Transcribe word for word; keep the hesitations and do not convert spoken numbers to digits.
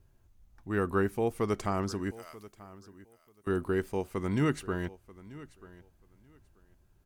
We are grateful for the times that we've had. We are grateful for the new experience.